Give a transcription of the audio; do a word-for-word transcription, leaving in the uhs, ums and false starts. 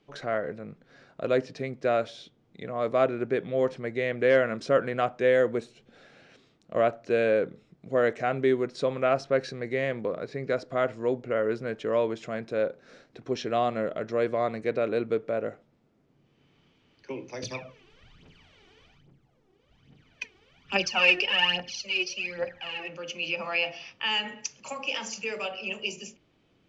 works hard, and I like to think that, you know, I've added a bit more to my game there, and I'm certainly not there with, or at the, where it can be with some of the aspects of my game, but I think that's part of a rugby player, isn't it? You're always trying to, to push it on or, or drive on and get that a little bit better. Cool, thanks, man. Hi, Tadhg. Uh, Sinead here uh, in Virgin Media. How are you? Um, Corky asked you there about, you know, is this